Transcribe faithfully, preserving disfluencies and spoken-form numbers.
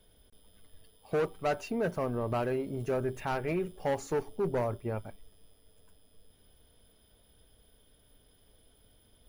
خود و تیمتان را برای ایجاد تغییر پاسخگو بار بیاورید.